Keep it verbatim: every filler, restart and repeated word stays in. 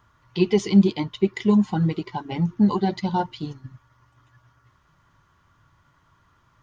Geht es in die Entwicklung von Medikamenten oder Therapien?